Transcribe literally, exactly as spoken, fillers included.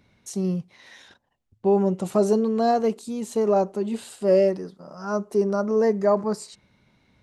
Sim. Pô, mano, tô fazendo nada aqui, sei lá, tô de férias, mano. Ah, não tem nada legal pra assistir.